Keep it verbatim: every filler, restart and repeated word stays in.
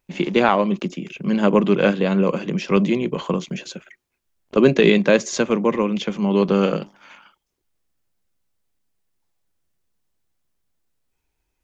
في ايديها عوامل كتير، منها برضو الاهل. يعني لو اهلي مش راضيين يبقى خلاص مش هسافر. طب انت ايه، انت عايز تسافر بره ولا انت شايف الموضوع ده؟